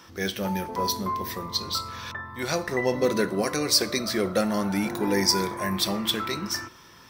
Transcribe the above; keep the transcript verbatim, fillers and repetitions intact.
based on your personal preferences. You have to remember that whatever settings you have done on the equalizer and sound settings,